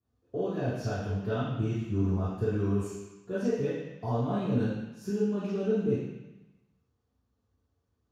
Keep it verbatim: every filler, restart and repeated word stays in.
O Der Zeitung'dan bir yorum aktarıyoruz. Gazete, Almanya'nın sığınmacıların ve